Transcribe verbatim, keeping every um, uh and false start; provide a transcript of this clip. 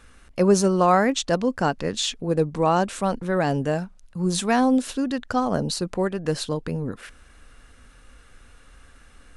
It was a large double cottage with a broad front veranda whose round fluted columns supported the sloping roof.